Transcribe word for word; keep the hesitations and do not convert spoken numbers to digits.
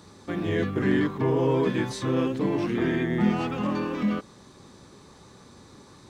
Мне приходится тужить.